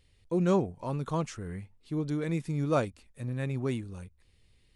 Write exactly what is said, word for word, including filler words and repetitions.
Oh no, on the contrary, he will do anything you like and in any way you like.